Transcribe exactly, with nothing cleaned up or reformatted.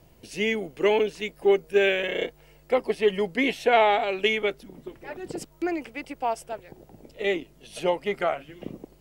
Zi u bronzi kod, kako se, Ljubiša Livac. Kada će spomenik biti postavljen? Ej, Zoki kaži mi.